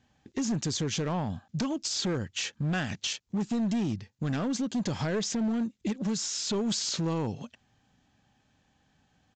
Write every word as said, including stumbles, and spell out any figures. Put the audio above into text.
isn't to search at all. Don't search, match with Indeed. When I was looking to hire someone, it was so slow.